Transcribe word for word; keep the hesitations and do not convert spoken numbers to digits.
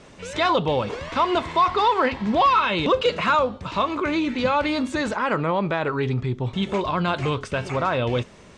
Skeleboy, come the fuck over here. Why? Look at how hungry the audience is. I don't know, I'm bad at reading people. People are not books, that's what I always